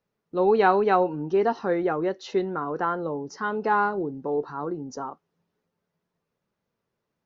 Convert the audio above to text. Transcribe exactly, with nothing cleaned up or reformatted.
老友又唔記得去又一村牡丹路參加緩步跑練習